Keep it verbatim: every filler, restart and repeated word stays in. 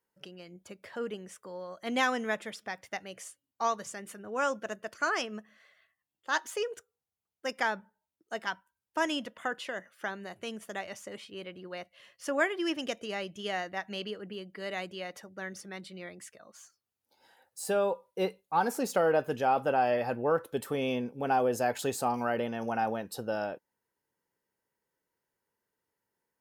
looking into coding school. And now in retrospect, that makes all the sense in the world. But at the time, that seemed like a like a funny departure from the things that I associated you with. So where did you even get the idea that maybe it would be a good idea to learn some engineering skills? So it honestly started at the job that I had worked between when I was actually songwriting and when I went to the